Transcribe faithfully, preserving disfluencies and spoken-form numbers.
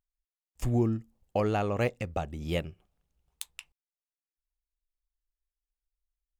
Thuol olalore e bad yien.